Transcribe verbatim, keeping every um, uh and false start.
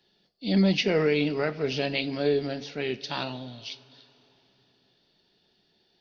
Imagery representing movement through tunnels.